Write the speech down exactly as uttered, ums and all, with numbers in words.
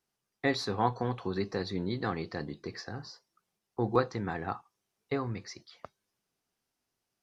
Elle se rencontre aux États-Unis dans l'État du Texas, au Guatemala et au Mexique.